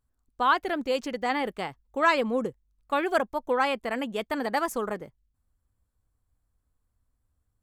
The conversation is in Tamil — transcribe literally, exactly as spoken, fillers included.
பாத்திரம் தேய்ச்சிட்டு தானே இருக்க, குழாய மூடு. கழுவறப்போ குழாயத் தெறன்னு எத்தன தடவ சொல்றது?